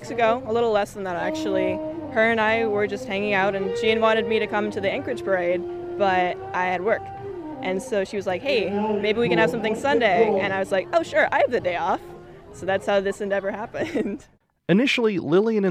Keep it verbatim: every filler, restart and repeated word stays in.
Weeks ago, a little less than that actually. Her and I were just hanging out and she wanted me to come to the Anchorage parade, but I had work. And so she was like, hey, maybe we can have something Sunday. And I was like, oh sure, I have the day off. So that's how this endeavor happened. Initially, Lillian and